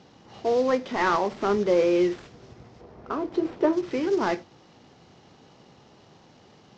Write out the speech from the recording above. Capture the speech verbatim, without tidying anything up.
holy cow, some days I just don't feel like